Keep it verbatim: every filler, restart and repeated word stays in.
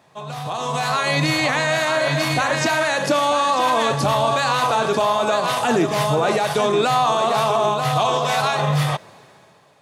فوق عیدیه پرچم تو تا به ابد بالا علی و ید الله.